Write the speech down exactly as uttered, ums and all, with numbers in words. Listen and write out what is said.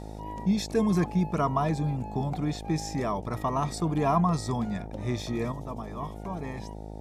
E estamos aqui para mais um encontro especial para falar sobre a Amazônia, região da maior floresta